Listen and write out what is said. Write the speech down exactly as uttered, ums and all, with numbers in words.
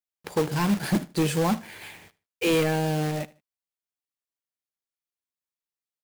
programme de juin. Et, euh,